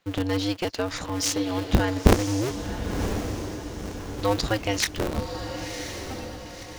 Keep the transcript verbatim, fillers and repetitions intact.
de navigateur français Antoine Prévost d'Entrecasteaux.